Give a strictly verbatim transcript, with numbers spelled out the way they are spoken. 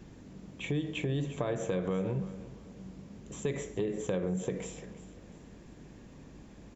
three three five seven six eight seven six